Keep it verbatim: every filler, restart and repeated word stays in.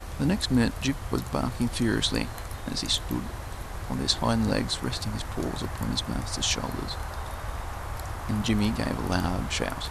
The next minute Jip was barking furiously as he stood on his hind legs, resting his paws upon his master's shoulders, and Jimmy gave a loud shout.